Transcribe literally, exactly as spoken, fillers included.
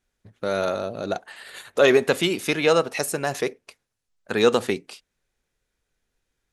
فلا. طيب انت في في رياضة بتحس انها فيك، رياضة فيك؟